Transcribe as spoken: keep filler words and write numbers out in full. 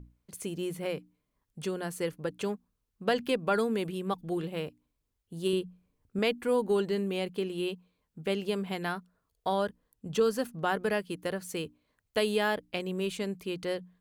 Series है जो न सिर्फ बच्चों बल्कि बड़ों में भी मकबूल है। ये मेट्रो गोल्डन मेयर के लिए विलियम हैना और जोसेफ बारबरा की तरफ से तैयार एनिमेशन थिएटर